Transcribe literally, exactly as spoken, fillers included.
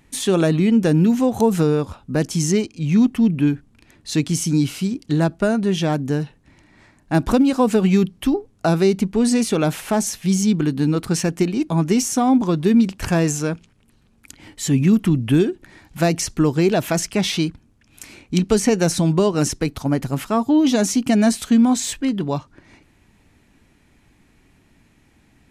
sur la Lune d'un nouveau rover baptisé Yutu deux, ce qui signifie « lapin de jade ». Un premier rover Yutu avait été posé sur la face visible de notre satellite en décembre deux mille treize. Ce Yutu deux va explorer la face cachée. Il possède à son bord un spectromètre infrarouge ainsi qu'un instrument suédois.